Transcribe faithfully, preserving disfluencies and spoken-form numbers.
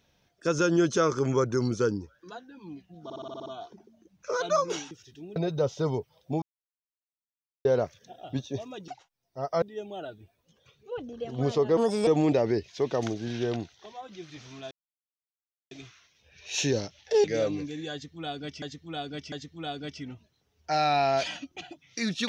Kazanyo kyako mubadde muzannya. Mbadde mukuba. Nedda ssebo. Yala. Biki? Adire mwalabe. Musoke mu ndabe. Soka muziriremu. Kama ojiviti tumulabe. Shia. Ngeri akikulaga akikulaga akikulaga kino. Ah.